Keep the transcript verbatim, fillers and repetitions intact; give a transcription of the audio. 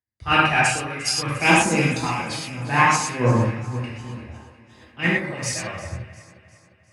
podcast where we explore fascinating topics from the vast world of Wikipedia. I'm your host, Alex.